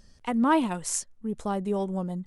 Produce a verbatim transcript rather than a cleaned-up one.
"At my house," replied the old woman.